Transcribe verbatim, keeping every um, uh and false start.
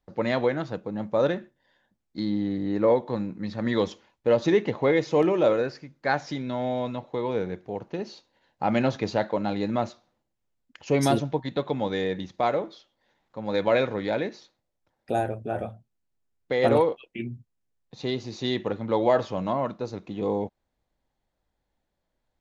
Se ponía bueno, se ponía padre. Y luego con mis amigos. Pero así de que juegue solo, la verdad es que casi no, no juego de deportes, a menos que sea con alguien más. Soy más Sí, un poquito como de disparos, como de Battle Royales, claro, claro. Para los... pero sí, sí, sí, por ejemplo Warzone, ¿no? Ahorita es el que yo